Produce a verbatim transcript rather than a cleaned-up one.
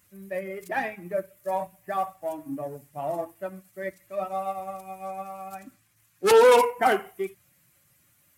They danged a straw shop on those awesome quick line. Oh, Kirsty